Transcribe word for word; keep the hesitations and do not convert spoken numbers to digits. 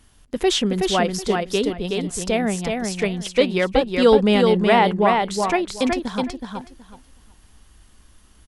The fisherman's, the fisherman's wife stood wife gaping, gaping and staring, and staring at the strange, strange figure, but the old man in red walked straight into the hut.